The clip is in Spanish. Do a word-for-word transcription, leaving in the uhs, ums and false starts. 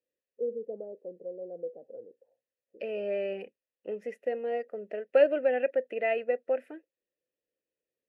Un sistema de control en la mecatrónica. Sí. Eh, un sistema de control. ¿Puedes volver a repetir A y B, porfa?